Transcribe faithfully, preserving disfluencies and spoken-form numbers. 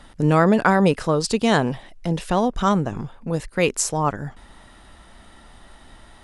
The Norman army closed again and fell upon them with great slaughter.